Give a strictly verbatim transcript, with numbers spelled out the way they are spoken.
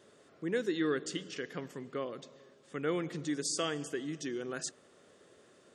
We know that you are a teacher come from God, for no one can do the signs that you do unless